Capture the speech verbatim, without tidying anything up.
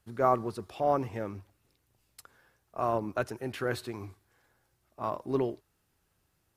of God was upon him. Um, that's an interesting uh, little